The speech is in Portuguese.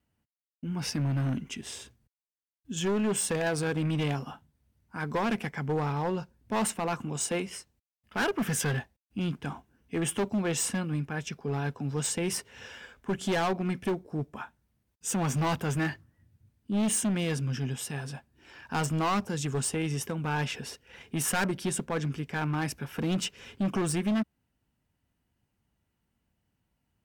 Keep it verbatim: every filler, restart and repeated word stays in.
Uma semana antes. Júlio César e Mirella. Agora que acabou a aula, posso falar com vocês? Claro, professora. Então, eu estou conversando em particular com vocês porque algo me preocupa. São as notas, né? Isso mesmo, Júlio César. As notas de vocês estão baixas e sabe que isso pode implicar mais pra frente, inclusive na